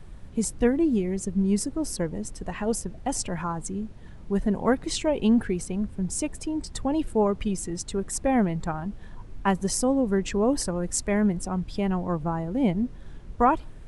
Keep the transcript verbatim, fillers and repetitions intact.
His thirty years of musical service to the House of Esterházy, with an orchestra increasing from sixteen to twenty-four pieces to experiment on, as the solo virtuoso experiments on piano or violin, brought